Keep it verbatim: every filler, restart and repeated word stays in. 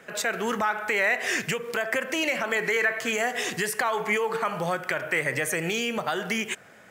अक्षर दूर भागते हैं जो प्रकृति ने हमें दे रखी है, जिसका उपयोग हम बहुत करते हैं, जैसे नीम, हल्दी।